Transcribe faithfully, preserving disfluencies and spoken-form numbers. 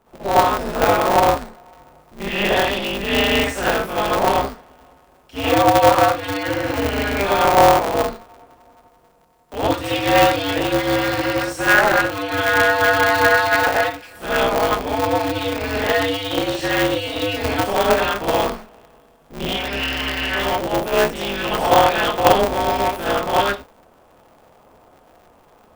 وانذرهم بعين سفرهم كرامهم قتل الإنسان ما أكفره من أي شيء خلقه من نطفة خلقه فقدره